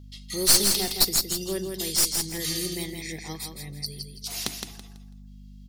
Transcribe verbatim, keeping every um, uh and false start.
Wilson kept his England place under new manager Alf Ramsey.